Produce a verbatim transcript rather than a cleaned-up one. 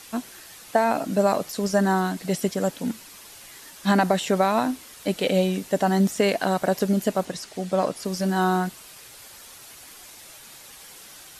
ta byla odsouzena k deseti letům. Hana Bašová, a ká a teta Nancy a pracovnice paprsku, byla odsouzena